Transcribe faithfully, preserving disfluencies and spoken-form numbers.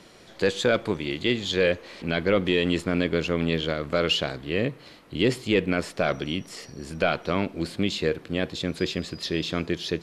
Też trzeba powiedzieć, że na grobie nieznanego żołnierza w Warszawie jest jedna z tablic z datą ósmego sierpnia tysiąc osiemset sześćdziesiątego trzeciego